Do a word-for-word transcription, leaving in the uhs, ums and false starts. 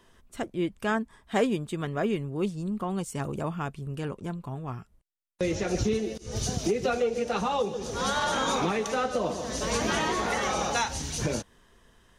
七月間喺原住民委員會演講嘅時候，有下邊嘅錄音講話。各位鄉親，你在面記得好，買得多。